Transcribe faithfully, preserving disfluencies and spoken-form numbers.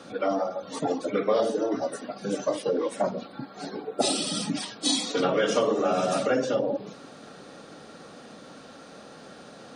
era hacerle palacio hacia el paso de los faros. ¿Se la ve solo la brecha o...?